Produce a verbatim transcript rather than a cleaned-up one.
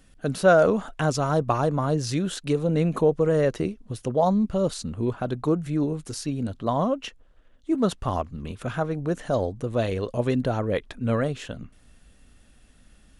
And so, as I by my Zeus-given incorporeity was the one person who had a good view of the scene at large, you must pardon me for having withheld the veil of indirect narration.